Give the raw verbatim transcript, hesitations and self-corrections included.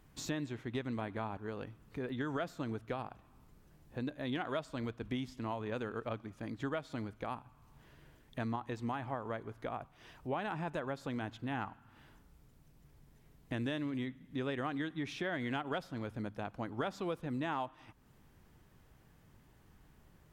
sins are forgiven by God, really. You're wrestling with God. And you're not wrestling with the beast and all the other ugly things. You're wrestling with God. And my, is my heart right with God? Why not have that wrestling match now? And then when you, you later on, you're, you're sharing, you're not wrestling with him at that point. Wrestle with him now